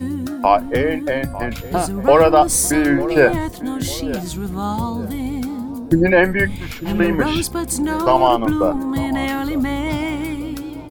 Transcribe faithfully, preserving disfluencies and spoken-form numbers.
En, en, en. Ha, orada bir ülke. Bugün en büyük düşüşteymiş zamanında.